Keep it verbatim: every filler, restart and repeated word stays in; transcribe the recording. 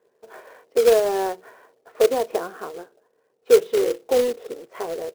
这个佛教讲好了，就是宫廷菜的